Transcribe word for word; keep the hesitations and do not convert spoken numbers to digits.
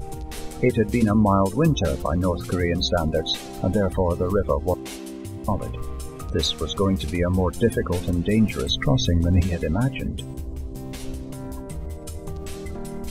It had been a mild winter by North Korean standards, and therefore the river was solid. This was going to be a more difficult and dangerous crossing than he had imagined.